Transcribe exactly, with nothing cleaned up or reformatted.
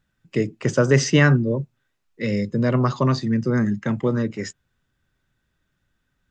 que, que estás deseando eh, tener más conocimientos en el campo en el que